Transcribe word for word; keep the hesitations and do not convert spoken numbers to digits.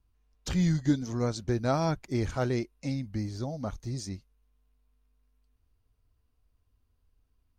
Tri-ugent vloaz bennak e c'hall eñ bezañ marteze.